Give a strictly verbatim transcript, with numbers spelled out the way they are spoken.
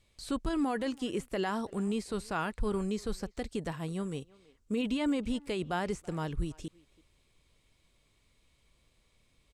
Super model کی اصطلاح انیس سو ساٹھ اور انیس سو ستر کی دہائیوں میں میڈیا میں بھی کئی بار استعمال ہوئی تھی۔